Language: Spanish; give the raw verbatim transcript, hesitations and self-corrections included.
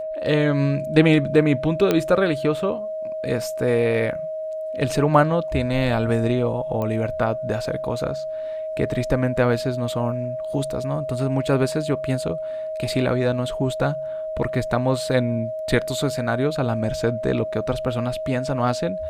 Eh, de, mi, de mi punto de vista religioso, este, el ser humano tiene albedrío o libertad de hacer cosas que tristemente a veces no son justas, ¿no? Entonces muchas veces yo pienso que sí, la vida no es justa porque estamos en ciertos escenarios a la merced de lo que otras personas piensan o hacen,